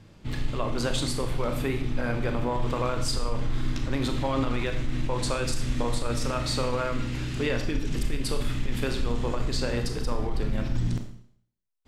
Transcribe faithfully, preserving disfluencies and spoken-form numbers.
A lot of possession stuff with our feet, um, getting involved with the lads. So I think it's important that we get both sides, both sides to that. So, um, but yeah, it's been it's been tough, been physical, but like you say, it's it's all worked in the end.